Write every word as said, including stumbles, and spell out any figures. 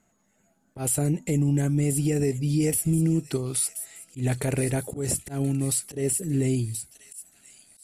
Pasan en una media de diez minutos y la carrera cuesta unos tres lei.